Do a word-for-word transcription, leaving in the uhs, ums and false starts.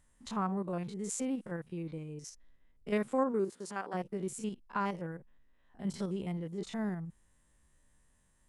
Tom were going to the city for a few days. Therefore, Ruth was not likely to see either until the end of the term.